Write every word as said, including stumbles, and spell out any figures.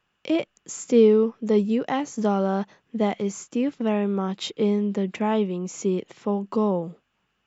It's still the U S dollar that is still very much in the driving seat for gold.